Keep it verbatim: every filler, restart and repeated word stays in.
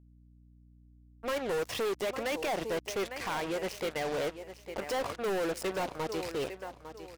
Mae'n modd rhedeg neu gerdded trwy'r cae yn y lle newydd, ond dewch nôl os yw'n ormod i chi.